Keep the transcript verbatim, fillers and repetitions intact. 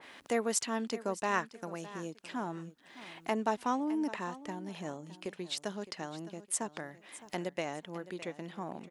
There was time to go back the way he had come, and by following the path down the hill he could reach the hotel and get supper and a bed or be driven home.